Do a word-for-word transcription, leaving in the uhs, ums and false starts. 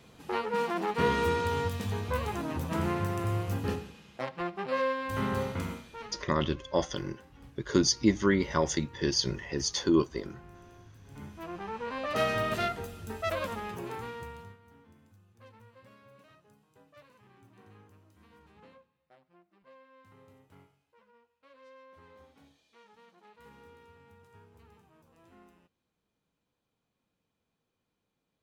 Planted often because every healthy person has two of them.